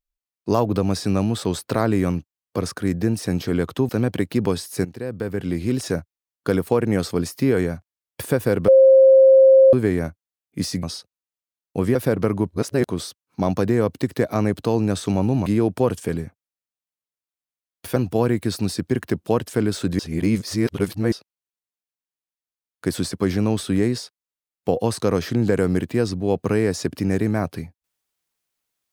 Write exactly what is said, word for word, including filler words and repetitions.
Laukdamas į namus Australijon parskraidinsiančio lėktuvo tame prekybos centre Beverly Hillse, Kalifornijos valstijoje, Pfefferberguvėje įsigimas. O Pfefferbergų pasdaikus man padėjo aptikti anaiptol nesumanumą, įgijau portfelį. Fen poreikis nusipirkti portfelį su dviejais. Kai susipažinau su jais, po Oskaro Šindlerio mirties buvo praėję septyneri metai.